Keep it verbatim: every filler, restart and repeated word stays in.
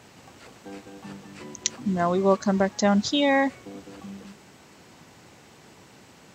Now we will come back down here.